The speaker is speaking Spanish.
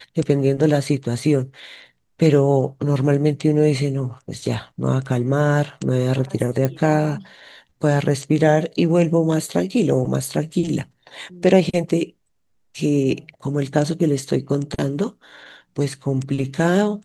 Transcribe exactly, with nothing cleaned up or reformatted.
dependiendo la situación. Pero normalmente uno dice, no, pues ya, me voy a calmar, me voy a retirar de Respirar. acá, voy a respirar y vuelvo más tranquilo o más tranquila. Pero hay gente que, como el caso que le estoy contando, pues complicado